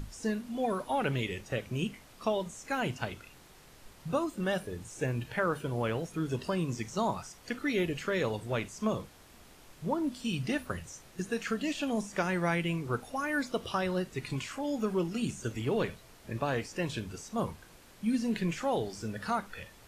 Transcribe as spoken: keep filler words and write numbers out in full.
and more automated technique called sky typing. Both methods send paraffin oil through the plane's exhaust to create a trail of white smoke. One key difference is that traditional skywriting requires the pilot to control the release of the oil, and by extension the smoke, using controls in the cockpit.